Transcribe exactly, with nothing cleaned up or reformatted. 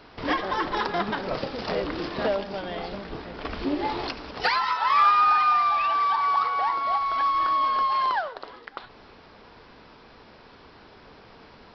It's so funny.